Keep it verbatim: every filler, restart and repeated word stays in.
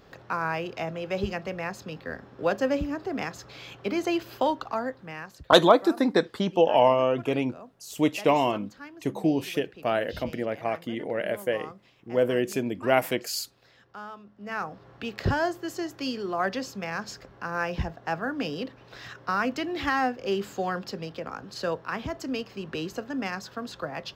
I am a Vejigante mask maker. What's a Vejigante mask? It is a folk art mask. I'd like to think that people are getting switched on to cool shit by a company like Haki or F A, whether it's in the graphics. Um, now, because this is the largest mask I have ever made, I didn't have a form to make it on. So I had to make the base of the mask from scratch.